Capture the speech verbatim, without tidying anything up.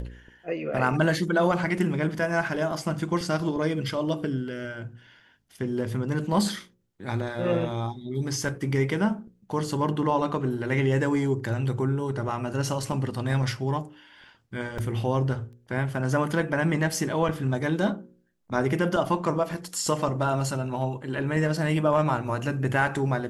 ايوه انا ايوه. عمال اشوف الاول حاجات المجال بتاعي. انا حاليا اصلا في كورس هاخده قريب ان شاء الله في ال في ال في مدينه نصر، على امم. على يوم السبت الجاي كده. كورس برضه له علاقه بالعلاج اليدوي والكلام ده كله، تبع مدرسه اصلا بريطانيه مشهوره آه، في الحوار ده، فاهم؟ فانا زي ما قلت لك بنمي نفسي الاول في المجال ده، بعد كده ابدا افكر بقى في حته السفر بقى مثلا. ما هو الالماني ده مثلا هيجي بقى مع المعادلات بتاعته، مع